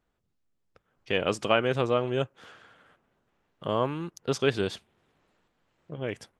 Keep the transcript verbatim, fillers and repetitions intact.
Okay, also drei Meter sagen wir. Ähm, ist richtig. Perfekt.